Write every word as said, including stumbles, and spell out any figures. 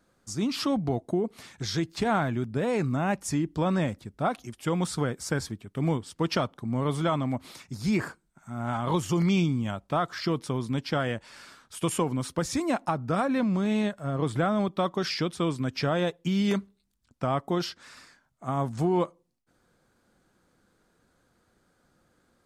З іншого боку, життя людей на цій планеті, так, і в цьому всесвіті. Тому спочатку ми розглянемо їх розуміння, так, що це означає стосовно спасіння, а далі ми розглянемо також, що це означає і також в